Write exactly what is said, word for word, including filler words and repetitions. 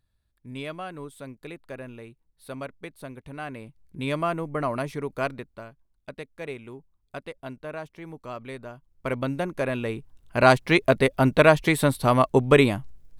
ਨਿਯਮਾਂ ਨੂੰ ਸੰਕਲਿਤ ਕਰਨ ਲਈ ਸਮਰਪਿਤ ਸੰਗਠਨਾਂ ਨੇ ਨਿਯਮਾਂ ਨੂੰ ਬਣਾਉਣਾ ਸ਼ੁਰੂ ਕਰ ਦਿੱਤਾ ਅਤੇ ਘਰੇਲੂ ਅਤੇ ਅੰਤਰਰਾਸ਼ਟਰੀ ਮੁਕਾਬਲੇ ਦਾ ਪ੍ਰਬੰਧਨ ਕਰਨ ਲਈ ਰਾਸ਼ਟਰੀ ਅਤੇ ਅੰਤਰਰਾਸ਼ਟਰੀ ਸੰਸਥਾਵਾਂ ਉੱਭਰੀਆਂ।